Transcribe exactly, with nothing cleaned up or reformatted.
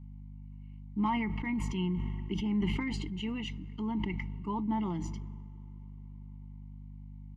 Meyer Prinstein became the first Jewish Olympic gold medalist.